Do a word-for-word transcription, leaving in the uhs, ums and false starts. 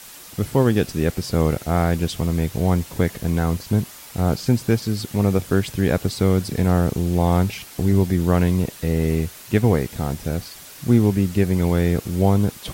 Before we get to the episode, I just want to make one quick announcement. Uh, since this is one of the first three episodes in our launch, we will be running a giveaway contest. We will be giving away one